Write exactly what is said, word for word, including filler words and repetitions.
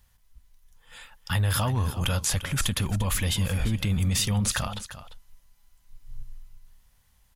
Eine raue oder zerklüftete Oberfläche erhöht den Emissionsgrad.